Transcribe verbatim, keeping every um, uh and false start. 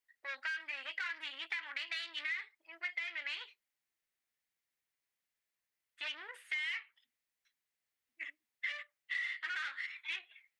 Ủa con gì, cái con gì cái chân màu đen đen gì hả? Em quên tên rồi nè. Chính xác. À, em,